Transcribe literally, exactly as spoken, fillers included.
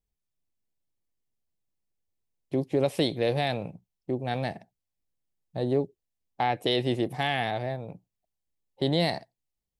ยุคจูราสสิกเลยเพื่อนยุคนั้นน่ะอายุ อาร์ เจ สี่สิบห้าเพื่อนทีเนี้ย